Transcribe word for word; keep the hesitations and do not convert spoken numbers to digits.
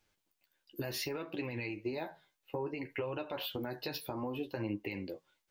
La seva primera idea fou d'incloure personatges famosos de Nintendo.